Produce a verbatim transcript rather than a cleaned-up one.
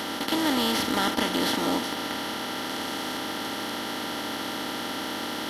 Second one is map reduce mode.